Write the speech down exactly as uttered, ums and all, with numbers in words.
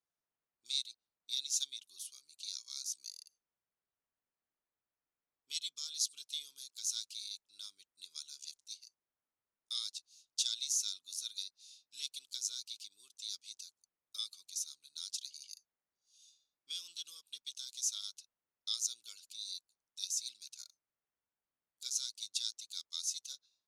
میری یعنی سمیر گوسوامی کی آواز میں۔ میری بال اسمرتیوں میں قزاقی ایک نہ مٹنے والا ویکتی ہے۔ آج چالیس سال گزر گئے لیکن قزاقی کی مورتی ابھی تک آنکھوں کے سامنے ناچ رہی ہے۔ میں ان دنوں اپنے پتا کے ساتھ اعظم گڑھ کی ایک تحصیل میں تھا۔ قزاقی جاتی کا پاسی تھا